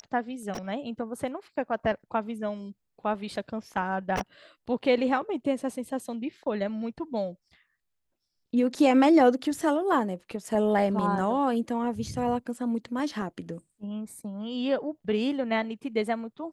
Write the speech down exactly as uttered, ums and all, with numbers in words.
a visão, né? Então você não fica com a, te- com a visão, com a vista cansada, porque ele realmente tem essa sensação de folha, é muito bom. E o que é melhor do que o celular, né? Porque o celular é Claro. menor, então a vista ela cansa muito mais rápido. Sim, sim. E o brilho, né? A nitidez é muito